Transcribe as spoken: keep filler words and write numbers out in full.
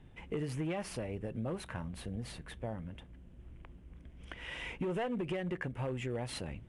It is the essay that most counts in this experiment. You'll then begin to compose your essay.